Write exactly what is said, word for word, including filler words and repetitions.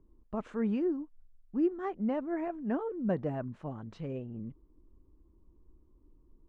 But for you, we might never have known Madame Fontaine."